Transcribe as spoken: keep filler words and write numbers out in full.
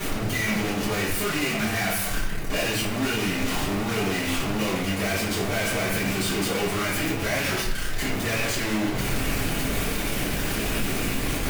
Gamble and play thirty-eight and a half. That is really, really low, you guys, and so that's why I think this goes over. I think the Badgers could get to